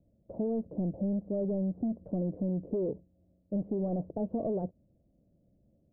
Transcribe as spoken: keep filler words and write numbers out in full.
Cole's campaign slogan since twenty twenty-two, when she won a special election.